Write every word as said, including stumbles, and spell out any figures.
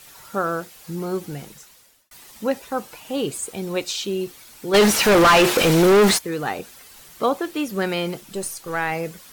her movement, with her pace in which she lives her life and moves through life. Both of these women describe